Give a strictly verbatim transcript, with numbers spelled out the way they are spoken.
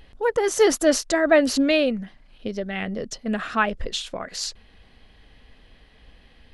"What does this disturbance mean?" he demanded in a high-pitched voice.